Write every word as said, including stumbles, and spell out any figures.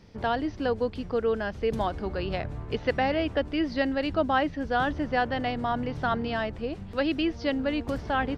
पैंतालीस लोगों की कोरोना से मौत हो गई है। इससे पहले इकतीस जनवरी को बाईस हजार से ज्यादा नए मामले सामने आए थे। वहीं बीस जनवरी को साढ़े